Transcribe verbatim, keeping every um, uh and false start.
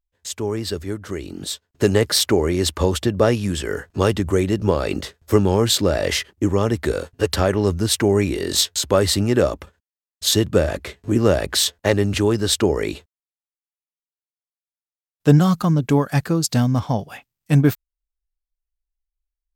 Stories of your dreams. The next story is posted by user My Degraded Mind from r slash erotica. The title of the story is Spicing It Up. Sit back, relax, and enjoy the story. The knock on the door echoes down the hallway, and before